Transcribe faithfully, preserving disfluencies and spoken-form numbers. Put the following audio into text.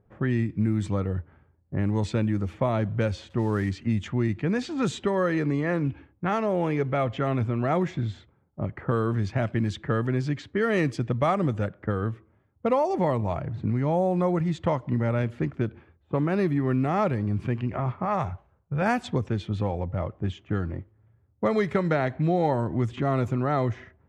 free newsletter, and we'll send you the five best stories each week. And this is a story, in the end, not only about Jonathan Rauch's uh, curve, his happiness curve, and his experience at the bottom of that curve, but all of our lives. And we all know what he's talking about. I think that so many of you are nodding and thinking, aha, that's what this was all about, this journey. When we come back, more with Jonathan Rauch